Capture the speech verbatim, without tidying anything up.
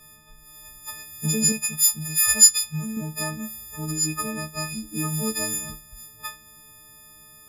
L'exécution des fresques monumentales dans des écoles à Paris et en Bretagne.